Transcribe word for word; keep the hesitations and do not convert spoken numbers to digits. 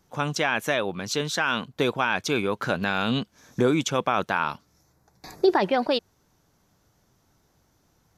框架在我们身上，对话就有可能。刘玉秋报道。立法院会